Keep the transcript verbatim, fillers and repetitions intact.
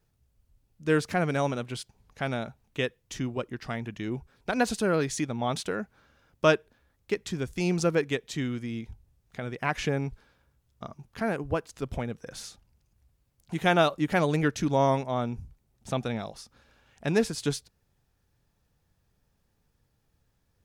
there's kind of an element of just kind of get to what you're trying to do. Not necessarily see the monster, but get to the themes of it, get to the kind of the action, um, kind of what's the point of this? You kind of you kind of linger too long on something else. And this is just